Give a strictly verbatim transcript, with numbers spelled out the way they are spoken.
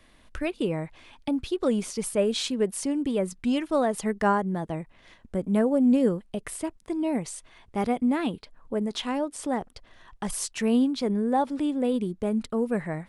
prettier, and people used to say she would soon be as beautiful as her godmother. But no one knew, except the nurse, that at night, when the child slept, a strange and lovely lady bent over her.